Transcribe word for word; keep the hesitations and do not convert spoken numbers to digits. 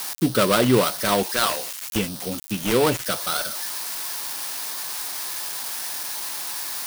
su caballo a Cao Cao, quien consiguió escapar.